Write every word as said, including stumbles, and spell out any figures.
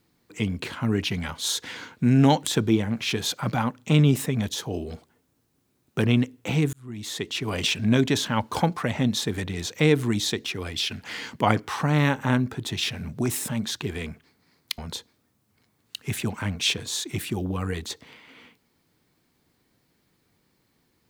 encouraging us not to be anxious about anything at all, but in every situation, notice how comprehensive it is, every situation, by prayer and petition with thanksgiving. If you're anxious, if you're worried,